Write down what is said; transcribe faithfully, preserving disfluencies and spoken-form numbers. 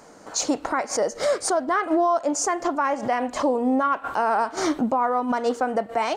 cheap prices. So that will incentivize them to not uh, borrow money from the bank.